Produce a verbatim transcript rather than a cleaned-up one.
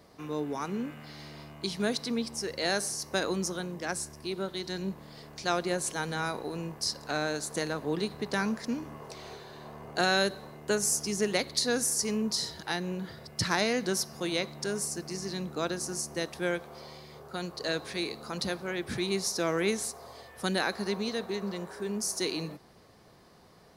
Number one. Ich möchte mich zuerst bei unseren Gastgeberinnen Claudia Slana und äh, Stella Rohlig bedanken. Äh, das, diese Lectures sind ein Teil des Projektes The Dissident Goddesses Network Cont äh, Pre Contemporary Prehistories von der Akademie der Bildenden Künste in